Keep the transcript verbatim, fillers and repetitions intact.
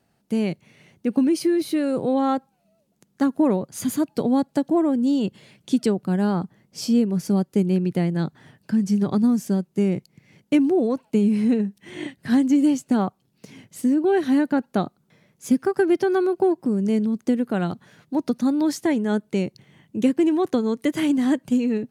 て、でゴミ収集終わった頃、ささっと終わった頃に機長から シーエー も座ってねみたいな感じのアナウンスあって、えもうっていう感じでした。すごい早かった。せっかくベトナム航空ね乗ってるから、もっと堪能したいなって、逆にもっと乗ってたいなっていう